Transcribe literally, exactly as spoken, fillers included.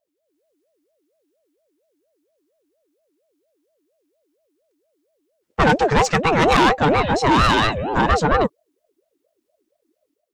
¿Pero tú crees que te engañará con él? O sea, para eso no...